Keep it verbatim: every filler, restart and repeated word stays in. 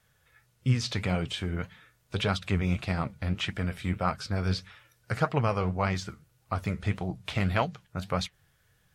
is to go to the Just Giving account and chip in a few bucks. Now, there's a couple of other ways that I think people can help, I suppose.